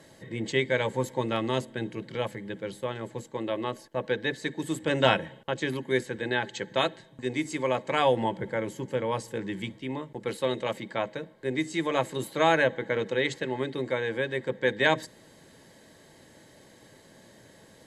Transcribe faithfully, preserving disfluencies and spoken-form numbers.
Din cei care au fost condamnați pentru trafic de persoane au fost condamnați la pedepse cu suspendare. Acest lucru este de neacceptat. Gândiți-vă la trauma pe care o suferă o astfel de victimă, o persoană traficată. Gândiți-vă la frustrarea pe care o trăiește în momentul în care vede că pedeapsa